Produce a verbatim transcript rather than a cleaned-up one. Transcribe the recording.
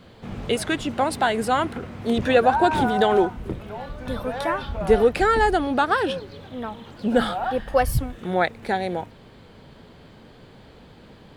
Est-ce que tu penses, par exemple, il peut y avoir quoi qui vit dans l'eau? Des requins. Des requins, là, dans mon barrage? Non. Non. Des poissons. Ouais, carrément.